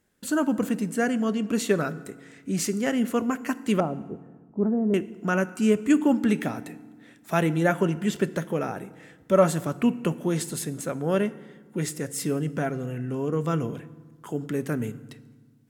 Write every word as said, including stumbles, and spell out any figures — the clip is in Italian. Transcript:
Se no può profetizzare in modo impressionante, insegnare in forma accattivante, curare le malattie più complicate, fare i miracoli più spettacolari. Però se fa tutto questo senza amore, queste azioni perdono il loro valore completamente.